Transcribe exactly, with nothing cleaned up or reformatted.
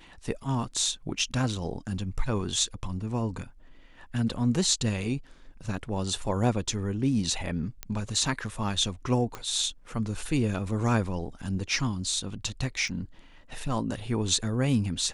the arts which dazzle and impose upon the vulgar. And on this day, that was forever to release him by the sacrifice of Glaucus from the fear of a rival and the chance of detection, he felt that he was arraying himself